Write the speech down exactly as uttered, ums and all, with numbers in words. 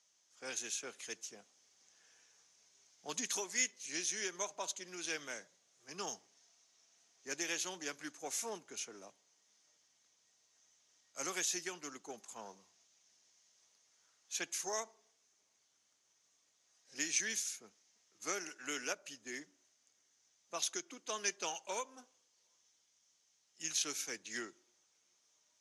frères et sœurs chrétiens. On dit trop vite, Jésus est mort parce qu'il nous aimait. Mais non, il y a des raisons bien plus profondes que cela. Alors essayons de le comprendre. Cette fois, les Juifs veulent le lapider parce que tout en étant homme, il se fait Dieu.